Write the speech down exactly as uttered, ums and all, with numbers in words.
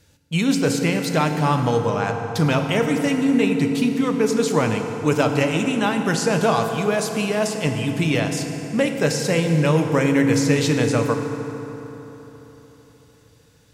Use the Stamps dot com mobile app to mail everything you need to keep your business running with up to eighty-nine percent off U S P S and U P S. Make the same no-brainer decision as over